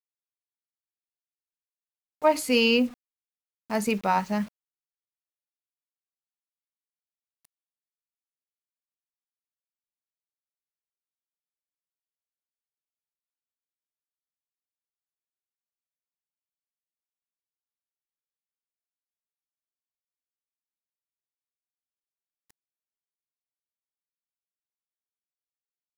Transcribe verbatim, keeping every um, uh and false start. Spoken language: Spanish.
Pues sí, así pasa.